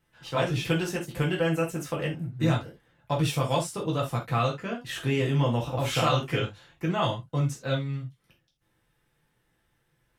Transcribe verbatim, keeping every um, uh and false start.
Ich weiß, ich, ich könnte es jetzt, ich könnte deinen Satz jetzt vollenden. Ja. Ob ich verroste oder verkalke. Ich schreie immer noch auf, auf Schalke. Schalke. Genau. Und ähm,